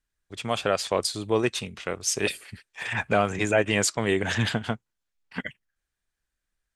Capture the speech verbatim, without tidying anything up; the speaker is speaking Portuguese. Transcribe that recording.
Vou te mostrar as fotos dos boletins pra você dar umas risadinhas comigo.